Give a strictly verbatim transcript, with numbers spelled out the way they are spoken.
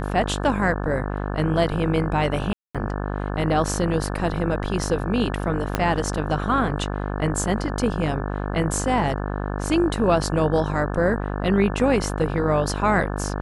fetched the harper, and led him in by the hand. And Alcinous cut him a piece of meat from the fattest of the haunch, and sent it to him, and said, Sing to us, noble harper, and rejoice the heroes' hearts.